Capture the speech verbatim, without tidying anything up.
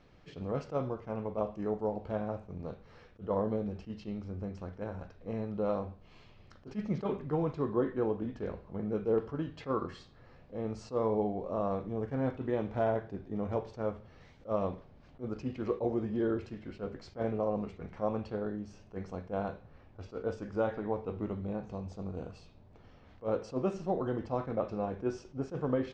And the rest of them are kind of about the overall path and the, the Dharma and the teachings and things like that. And uh, the teachings don't go into a great deal of detail. I mean, they're, they're pretty terse. And so, uh, you know, they kind of have to be unpacked. It, you know, helps to have uh, you know, the teachers over the years, teachers have expanded on them. There's been commentaries, things like that. That's, to, that's exactly what the Buddha meant on some of this. But so this is what we're going to be talking about tonight. This, this information